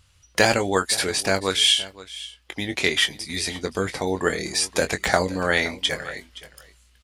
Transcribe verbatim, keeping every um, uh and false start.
Data works to establish communications using the Berthold rays that the Calamarain generate.